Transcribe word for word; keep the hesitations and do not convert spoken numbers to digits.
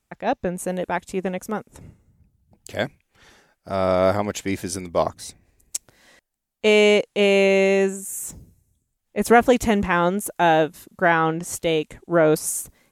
back up and send it back to you the next month. Okay. Uh, how much beef is in the box? It is, it's roughly ten pounds of ground steak roasts